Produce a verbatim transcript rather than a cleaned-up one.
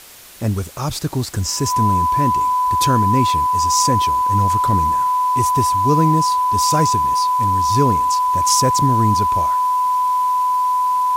And with obstacles consistently impending, determination is essential in overcoming them. It's this willingness, decisiveness, and resilience that sets Marines apart.